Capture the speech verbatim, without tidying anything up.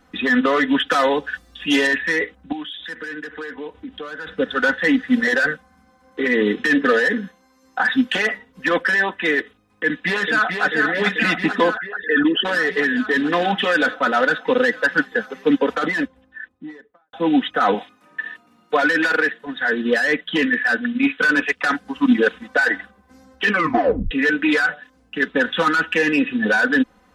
diciendo hoy Gustavo, si ese bus se prende fuego y todas esas personas se incineran eh, dentro de él. Así que yo creo que empieza, empieza a ser muy crítico el uso de, el, el no uso de las palabras correctas en ciertos comportamientos. Y de paso, Gustavo, ¿cuál es la responsabilidad de quienes administran ese campus universitario? Que nos va a decir el día que personas queden incineradas dentro